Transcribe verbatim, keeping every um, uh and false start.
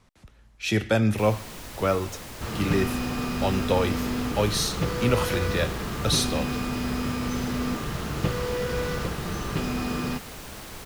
Sir Benfro, gweld, gilydd, ond doedd, oes, un o'ch ffrindiau, ystod.